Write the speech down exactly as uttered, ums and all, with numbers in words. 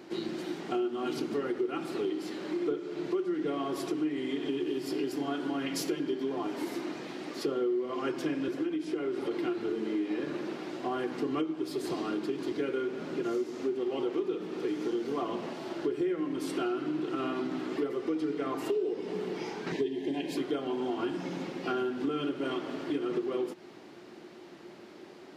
and I have some very good athletes. But Budrigars to me is, is like my extended life. So uh, I attend as many shows as I can within a year. I promote the society together, you know, with a lot of other people as well. We're here on the stand. Um, we have a Budrigar forum that you can actually go online and learn about, you know, the welfare.